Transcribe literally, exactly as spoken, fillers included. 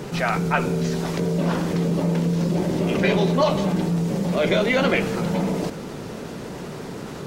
Out. He fables not. I hear the enemy.